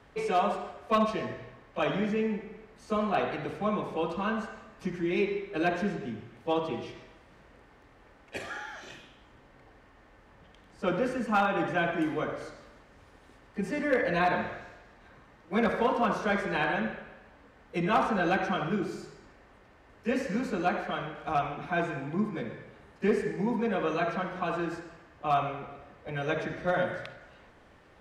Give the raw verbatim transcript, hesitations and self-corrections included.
Cells function by using sunlight in the form of photons to create electricity, voltage. So this is how it exactly works. Consider an atom. When a photon strikes an atom, it knocks an electron loose. This loose electron um, has a movement. This movement of electron causes um, an electric current.